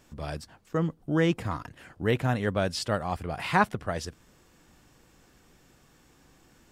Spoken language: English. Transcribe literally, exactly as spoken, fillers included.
earbuds from Raycon. Raycon earbuds start off at about half the price of